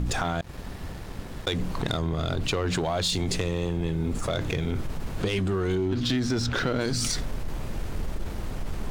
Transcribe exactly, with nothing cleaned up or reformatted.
time. Like um, uh, George Washington and fucking Babe Ruth. Jesus Christ.